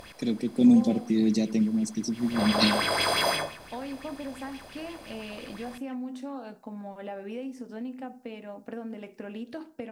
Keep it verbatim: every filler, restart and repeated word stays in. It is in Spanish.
Creo que con un partido ya tengo más que suficiente. Oye, Juan, pero ¿sabes qué? Eh, yo hacía mucho eh, como la bebida isotónica, pero, perdón, de electrolitos, pero